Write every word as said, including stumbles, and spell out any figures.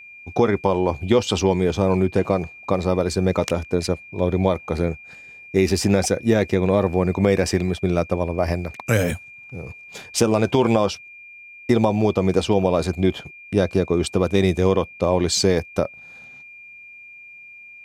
koripallo, jossa Suomi on saanut nyt ekan kansainvälisen megatähtensä Lauri Markkasen. Ei se sinänsä jääkiekon arvoa niin kuin meidän silmissä millään tavalla vähennä. Ei. Joo. Sellainen turnaus ilman muuta, mitä suomalaiset nyt jääkiekoystävät eniten odottaa, olisi se, että